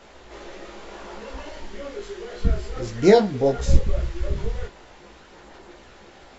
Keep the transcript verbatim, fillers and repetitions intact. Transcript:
sberbox